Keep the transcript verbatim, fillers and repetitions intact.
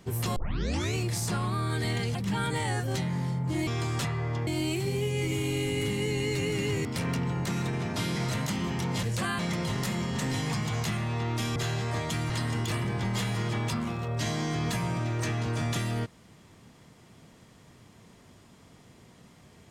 Weeks on it, I can't ever.